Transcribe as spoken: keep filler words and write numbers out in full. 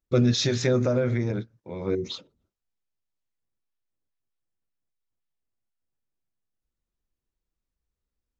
para nascer sem eu estar a ver. Ou ver.